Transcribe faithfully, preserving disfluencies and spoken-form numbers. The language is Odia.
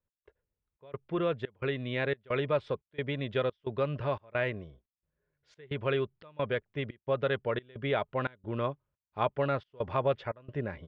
କର୍ପୂର ଯେଭଳି ନିଆଁରେ ଜଳିବା ସତ୍ତ୍ୱେ ବି ନିଜର ସୁଗନ୍ଧ ହରାଏନି, ସେହିଭଳି ଉତ୍ତମ ବ୍ୟକ୍ତି ବିପଦରେ ପଡ଼ିଲେ ବି ଆପଣା ଗୁଣ, ଆପଣା ସ୍ୱଭାବ ଛାଡ଼ନ୍ତି ନାହିଁ।